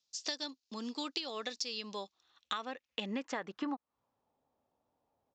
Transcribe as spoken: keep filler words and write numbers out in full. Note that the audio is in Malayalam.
പുസ്തകം മുൻകൂട്ടി ഓർഡർ ചെയ്യുമ്പോൾ അവർ എന്നെ ചതിക്കുമോ?